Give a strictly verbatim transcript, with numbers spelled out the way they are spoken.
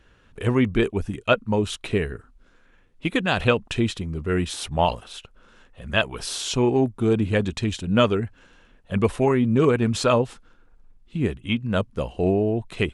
every bit with the utmost care. He could not help tasting the very smallest, and that was so good he had to taste another, and before he knew it himself, he had eaten up the whole cake.